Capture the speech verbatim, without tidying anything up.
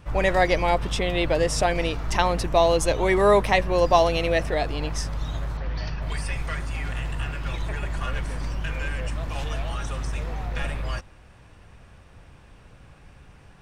Whenever I get my opportunity, but there's so many talented bowlers that we were all capable of bowling anywhere throughout the innings. We've seen both you and Annabelle really kind of emerge bowling-wise, obviously batting-wise.